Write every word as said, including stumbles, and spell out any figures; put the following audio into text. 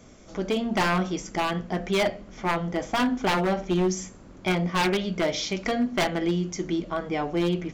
putting down his gun, appeared from the sunflower fields and hurried the shaken family to be on their way